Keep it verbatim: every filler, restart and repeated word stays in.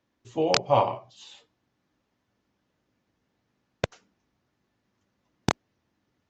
four parts.